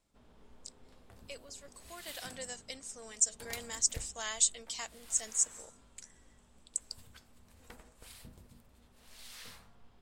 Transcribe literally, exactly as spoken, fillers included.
It was recorded under the influence of Grandmaster Flash and Captain Sensible.